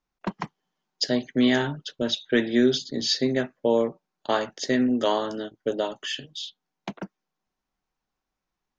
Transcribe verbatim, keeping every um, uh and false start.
"Take Me Out" was produced in Singapore by Tim Garner Productions.